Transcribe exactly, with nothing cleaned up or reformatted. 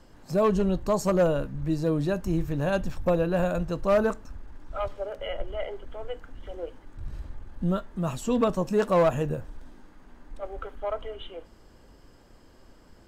زوج اتصل بزوجته في الهاتف قال لها أنت طالق؟ اه لا أنت طالق ثلاث. محسوبة تطليقة واحدة. طب وكفارتها يا شيخ؟